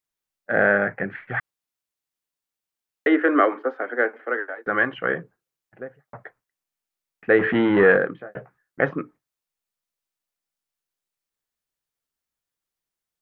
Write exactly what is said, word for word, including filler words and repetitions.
آه كان في اي فيلم او مسلسل على فكره تتفرج عليه زمان شويه، هتلاقي فيه حبكه، تلاقي فيه آه، مش عارف، بحس إن-